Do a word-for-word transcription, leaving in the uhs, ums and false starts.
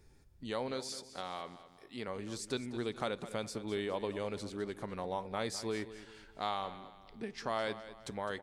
Jonas, um, you know, he just didn't really cut it defensively, although Jonas is really coming along nicely. Um, they tried Damari